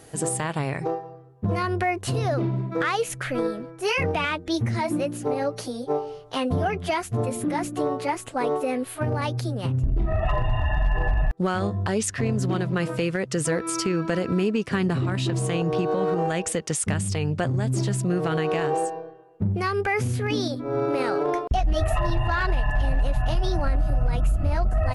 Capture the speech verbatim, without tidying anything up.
as a satire. Number two, ice cream. They're bad because it's milky, and you're just disgusting just like them for liking it. Well, ice cream's one of my favorite desserts too, but it may be kinda harsh of saying people who likes it disgusting, but let's just move on, I guess. Number three, milk. It makes me vomit, and if anyone who likes milk